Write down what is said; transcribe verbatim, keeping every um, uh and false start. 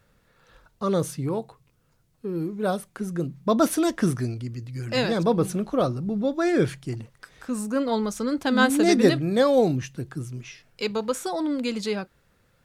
Anası yok. Biraz kızgın. Babasına kızgın gibi görünüyor. Evet. Yani babasının kuralları. Bu babaya öfkeli. Kızgın olmasının temel sebebini... Nedir? Ne olmuş da kızmış? E babası onun geleceği hakkında.